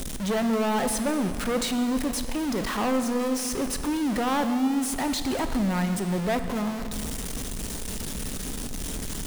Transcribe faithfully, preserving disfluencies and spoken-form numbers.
Genoa is very pretty with its painted houses, its green gardens, and the Apennines in the background.